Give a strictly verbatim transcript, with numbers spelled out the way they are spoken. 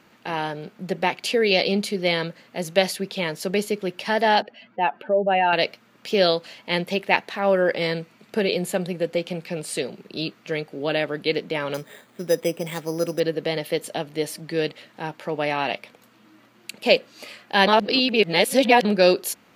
um, the bacteria into them as best we can. So basically cut up that probiotic pill and take that powder and put it in something that they can consume, eat, drink, whatever, get it down them so that they can have a little bit of the benefits of this good uh, probiotic. Okay, uh, goats.